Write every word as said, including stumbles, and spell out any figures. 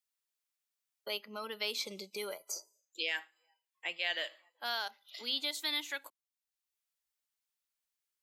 like, motivation to do it. Yeah, I get it. Uh, we just finished recording.